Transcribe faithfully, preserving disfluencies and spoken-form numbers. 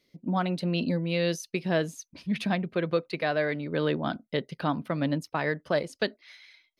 wanting to meet your muse because you're trying to put a book together and you really want it to come from an inspired place. But